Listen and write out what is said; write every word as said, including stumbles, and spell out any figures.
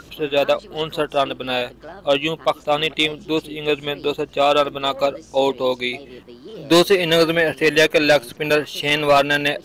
सबसे ज्यादा उनसठ रन बनाए और यूं पाकिस्तानी टीम दूसरी इनिंग्स में दो सौ चार रन बनाकर आउट हो गई। दूसरी इनिंग्स में ऑस्ट्रेलिया के लेग स्पिनर शेन वार्नर ने